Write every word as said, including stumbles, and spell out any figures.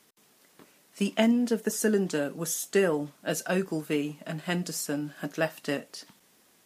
The end of the cylinder was still as Ogilvy and Henderson had left it.